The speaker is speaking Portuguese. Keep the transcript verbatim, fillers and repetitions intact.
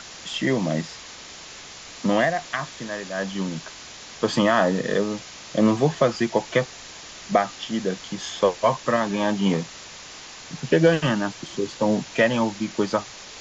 existiu, mas não era a finalidade única. Tipo assim, ah, eu, eu não vou fazer qualquer batida aqui só pra ganhar dinheiro. Porque ganha, né? As pessoas tão, querem ouvir coisa